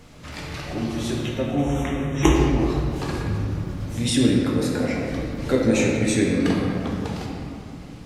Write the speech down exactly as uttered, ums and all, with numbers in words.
Все-таки такого веселенького скажем. Как насчет веселенького?